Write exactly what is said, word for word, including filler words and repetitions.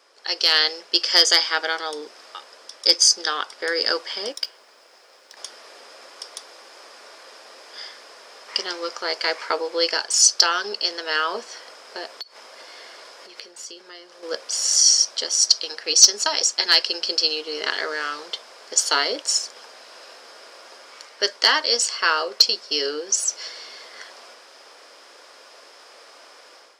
Again, because I have it on a, it's not very opaque. Gonna look like I probably got stung in the mouth, but you can see my lips just increased in size, and I can continue doing that around the sides. But that is how to use